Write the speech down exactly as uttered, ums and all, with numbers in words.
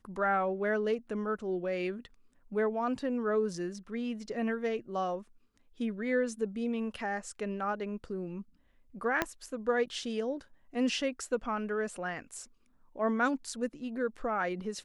brow where late the myrtle waved, where wanton roses breathed enervate love, he rears the beaming casque and nodding plume, grasps the bright shield, and shakes the ponderous lance, or mounts with eager pride his